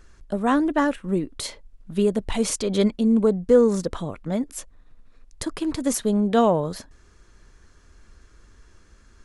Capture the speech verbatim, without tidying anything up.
A roundabout route, via the postage and inward bills departments, took him to the swing doors.